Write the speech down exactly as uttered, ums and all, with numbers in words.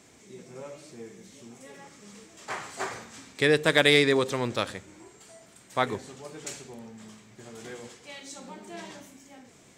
¿Qué destacaríais de vuestro montaje? Paco. El soporte está hecho con piezas de Lego. Que el soporte es oficial.